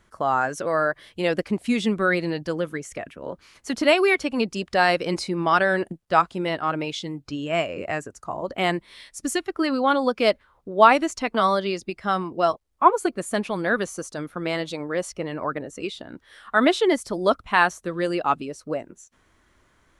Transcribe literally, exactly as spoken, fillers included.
clause or, you know, the confusion buried in a delivery schedule. So today we are taking a deep dive into modern document automation, D A, as it's called. And specifically, we want to look at why this technology has become, well, almost like the central nervous system for managing risk in an organization. Our mission is to look past the really obvious wins.